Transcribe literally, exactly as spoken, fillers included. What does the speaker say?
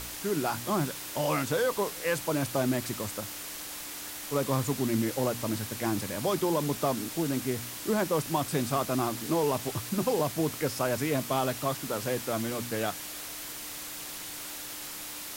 Kyllä, on se, on se joko Espanjasta tai Meksikosta. Tuleekohan sukunimi olettamisesta känserejä? Voi tulla, mutta kuitenkin yksitoista matsin saatana nolla, nolla putkessa ja siihen päälle kaksikymmentäseitsemän minuuttia. Ja